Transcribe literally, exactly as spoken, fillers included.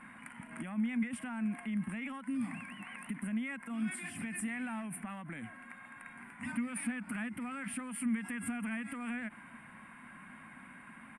Ja, wir haben gestern im Prägraten getrainiert und speziell auf Powerplay. Du hast heute drei Tore geschossen, wird jetzt auch drei Tore